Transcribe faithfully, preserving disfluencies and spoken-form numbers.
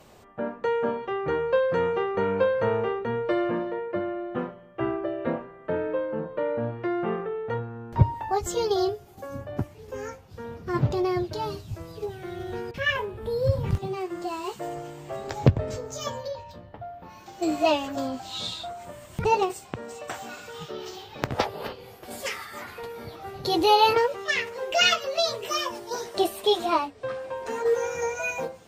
What's your name? आपका नाम क्या है? आपका नाम क्या है? Zanish. किधर है? किधर है हम? घर में, घर में। किसके घर?